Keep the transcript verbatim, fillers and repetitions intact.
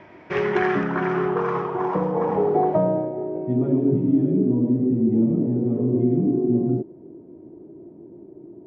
In my opinion, Laurie's India and Garo News is the